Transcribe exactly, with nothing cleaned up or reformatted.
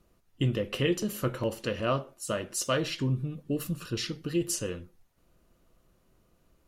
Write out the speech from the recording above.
In der Kälte verkauft der Herd seit zwei Stunden ofenfrische Brezeln.